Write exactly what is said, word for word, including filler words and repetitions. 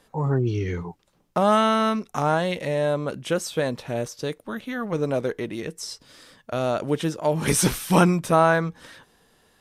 How are you? Um, I am just fantastic. We're here with another idiots, uh, which is always a fun time.